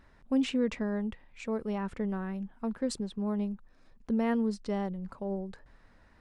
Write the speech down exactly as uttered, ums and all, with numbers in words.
When she returned, shortly after nine, on Christmas morning, the man was dead and cold.